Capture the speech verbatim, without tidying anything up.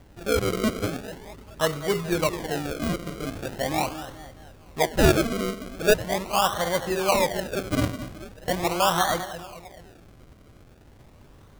قد بدلت الحمار. وقال لفظ آخر وفي رواية إن الله